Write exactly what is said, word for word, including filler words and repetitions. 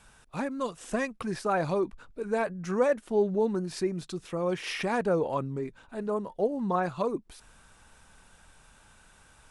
I am not thankless, I hope, but that dreadful woman seems to throw a shadow on me and on all my hopes.